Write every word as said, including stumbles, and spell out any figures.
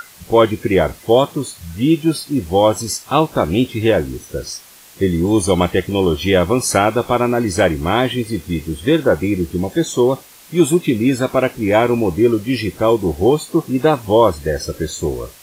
Pode criar fotos, vídeos e vozes altamente realistas. Ele usa uma tecnologia avançada para analisar imagens e vídeos verdadeiros de uma pessoa e os utiliza para criar um modelo digital do rosto e da voz dessa pessoa.